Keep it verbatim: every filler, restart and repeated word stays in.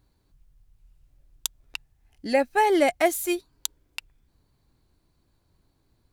Le ƒe le esi.